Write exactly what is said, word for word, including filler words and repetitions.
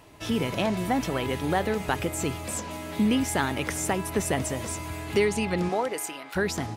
heated and ventilated leather bucket seats. Nissan excites the senses. There's even more to see in person.